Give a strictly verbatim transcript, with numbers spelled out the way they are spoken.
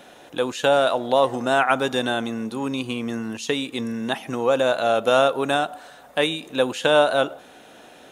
لو شاء الله ما عبدنا من دونه من شيء نحن ولا آباؤنا، أي لو شاء